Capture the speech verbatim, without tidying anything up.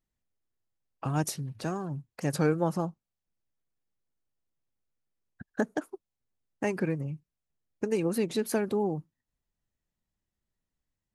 아, 진짜? 그냥 젊어서? 아니, 그러네. 근데 요새 예순 살도